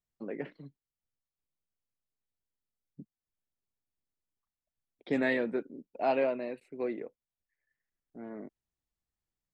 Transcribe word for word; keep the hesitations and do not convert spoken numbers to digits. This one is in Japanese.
なんだっけ。いけないよ。であれはね、すごいよ。うん。